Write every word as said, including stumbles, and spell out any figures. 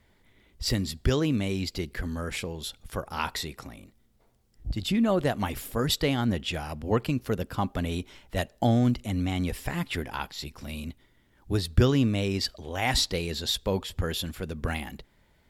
Since Billy Mays did commercials for OxyClean, did you know that my first day on the job working for the company that owned and manufactured OxyClean was Billy Mays' last day as a spokesperson for the brand?